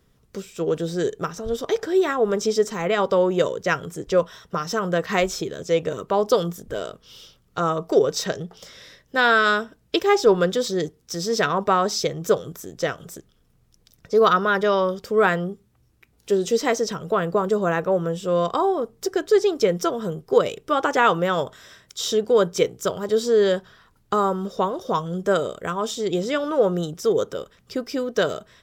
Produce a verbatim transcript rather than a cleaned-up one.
不说，就是马上就说，哎，可以啊，我们其实材料都有，这样子就马上的开启了这个包粽子的呃过程。那一开始我们就是只是想要包咸粽子这样子，结果阿嬷就突然就是去菜市场逛一逛，就回来跟我们说，哦，这个最近减粽很贵，不知道大家有没有吃过减粽？它就是嗯黄黄的，然后是也是用糯米做的 Q Q 的，